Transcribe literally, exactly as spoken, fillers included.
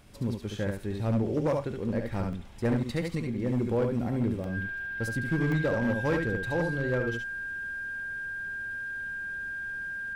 beschäftigt, haben beobachtet und erkannt. Sie haben die Technik in ihren Gebäuden angewandt, dass die Pyramide auch noch heute, tausende Jahre später,